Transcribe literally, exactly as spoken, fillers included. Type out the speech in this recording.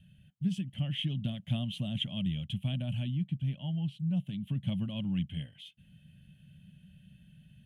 Visit carshield.com slash audio to find out how you could pay almost nothing for covered auto repairs.